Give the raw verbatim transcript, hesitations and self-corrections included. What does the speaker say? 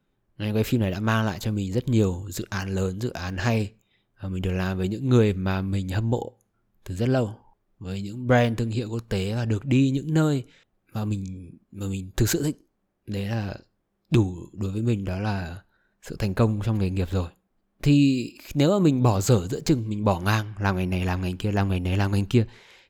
Nên cái phim này đã mang lại cho mình rất nhiều dự án lớn, dự án hay. Và mình được làm với những người mà mình hâm mộ từ rất lâu, với những brand thương hiệu quốc tế, và được đi những nơi mà mình mà mình thực sự thích. Đấy là đủ đối với mình, đó là sự thành công trong nghề nghiệp rồi. Thì nếu mà mình bỏ dở giữa chừng, mình bỏ ngang, làm ngành này, làm ngành kia, làm ngành này, làm ngành kia,